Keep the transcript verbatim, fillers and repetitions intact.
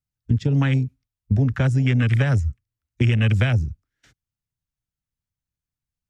în cel mai bun caz îi enervează. Îi enervează.